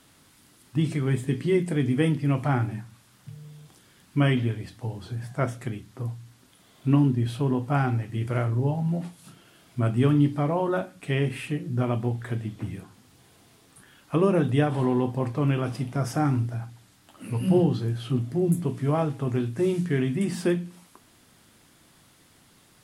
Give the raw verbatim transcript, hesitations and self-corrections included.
Di che queste pietre diventino pane. Ma egli rispose: sta scritto, non di solo pane vivrà l'uomo, ma di ogni parola che esce dalla bocca di Dio. Allora il diavolo lo portò nella città santa, lo pose sul punto più alto del tempio e gli disse: